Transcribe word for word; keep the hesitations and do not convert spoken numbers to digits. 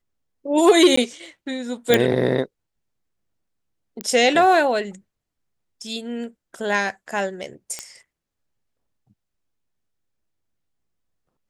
Uy, súper. Eh, ¿Chelo o el Jean Cla- Calment?